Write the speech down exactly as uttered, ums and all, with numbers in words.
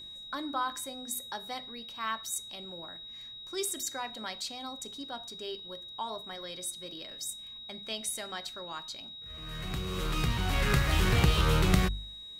unboxings, event recaps, and more. Please subscribe to my channel to keep up to date with all of my latest videos. And thanks so much for watching.